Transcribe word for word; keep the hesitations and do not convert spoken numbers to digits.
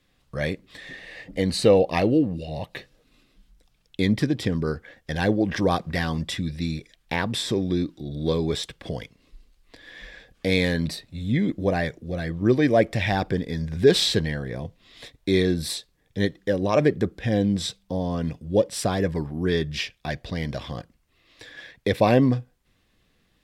right? And so I will walk into the timber and I will drop down to the absolute lowest point. And you, what I, what I really like to happen in this scenario is, and it, a lot of it depends on what side of a ridge I plan to hunt. If I'm